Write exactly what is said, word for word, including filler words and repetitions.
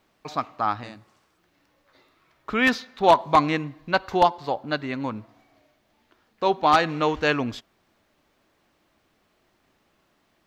sakta hen Chris thuak bangin na thuak zo na diangun to pa in no te lung